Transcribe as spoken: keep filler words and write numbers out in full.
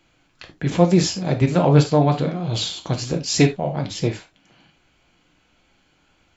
Before this, I did not always know what was considered safe or unsafe.